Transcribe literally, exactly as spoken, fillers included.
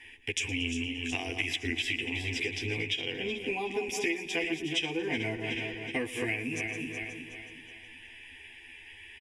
between uh, these groups who don't always get to know each other. And a lot of them stay in touch with each other and are, are friends.